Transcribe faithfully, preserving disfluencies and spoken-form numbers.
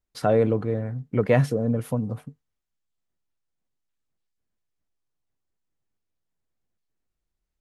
sabe lo que, lo que hace en el fondo.